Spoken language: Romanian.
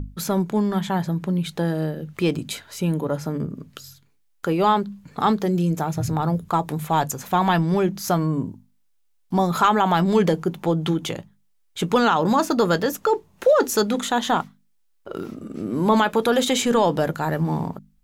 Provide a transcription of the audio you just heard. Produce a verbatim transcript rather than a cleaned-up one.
să-mi pun așa, să-mi pun niște piedici singură, să-mi, că eu am, am tendința asta să mă arunc cu capul în față, să fac mai mult, să mă înham la mai mult decât pot duce. Și până la urmă să dovedesc că pot să duc și așa. Mă mai potolește și Robert, care mă